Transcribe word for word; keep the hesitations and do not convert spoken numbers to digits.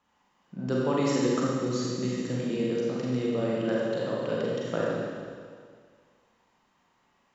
The bodies had decomposed significantly and there was nothing nearby left to help to identify them.